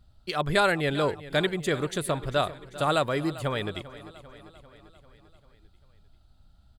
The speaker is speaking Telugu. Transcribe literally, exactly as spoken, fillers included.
ఈ అభయారణ్యంలో కనిపించే వృక్ష సంపద చాలా వైవిధ్యమైనది.